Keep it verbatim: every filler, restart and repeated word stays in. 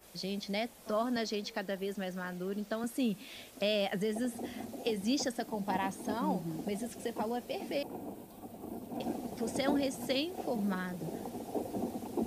Gente, né, torna a gente cada vez mais maduro. Então, assim, eh, às vezes existe essa comparação, Uhum. mas isso que você falou é perfeito. Você é um recém-formado.